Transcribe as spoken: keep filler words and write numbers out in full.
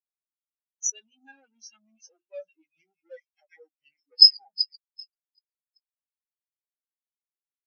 Selena recently opened a new black pepper beef restaurant.